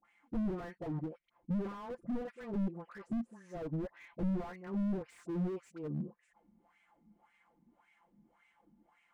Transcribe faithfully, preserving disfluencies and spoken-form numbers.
Your favorite. You always put a friend when Christmas is over, and you are no more serious.